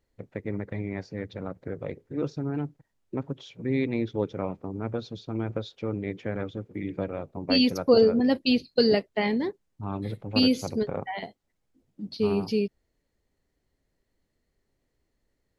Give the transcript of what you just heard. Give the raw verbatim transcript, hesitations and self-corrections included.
जब तक कि मैं कहीं ऐसे चलाते हुए बाइक, क्योंकि उस समय ना मैं कुछ भी नहीं सोच रहा होता हूँ, मैं बस उस समय बस जो नेचर है उसे फील कर रहा था बाइक चलाते पीसफुल, चलाते। मतलब पीसफुल लगता है ना। हाँ मुझे बहुत अच्छा पीस लगता है। मिलता है। जी हाँ। जी।